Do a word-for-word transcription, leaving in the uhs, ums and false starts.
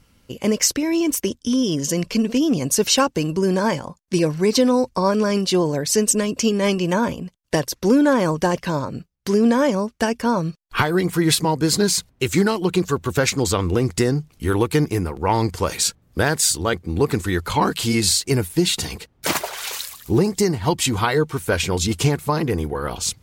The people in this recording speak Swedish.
and experience the ease and convenience of shopping Blue Nile, the original online jeweler since nineteen ninety-nine. That's Blue Nile dot com. Blue Nile dot com. Hiring for your small business? If you're not looking for professionals on LinkedIn, you're looking in the wrong place. That's like looking for your car keys in a fish tank. LinkedIn helps you hire professionals you can't find anywhere else,